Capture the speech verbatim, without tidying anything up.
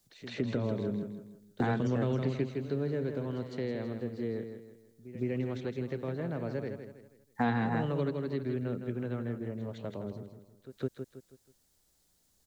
সিদ্ধ হওয়ার জন্য। তো যখন আচ্ছা মোটামুটি আচ্ছা। সিদ্ধ হয়ে যাবে তখন হচ্ছে আমাদের যে বিরিয়ানি মশলা কিনতে পাওয়া যায় না বাজারে, হ্যাঁ হ্যাঁ হ্যাঁ। মনে করো করো যে বিভিন্ন বিভিন্ন ধরনের বিরিয়ানি মশলা পাওয়া যায়। তো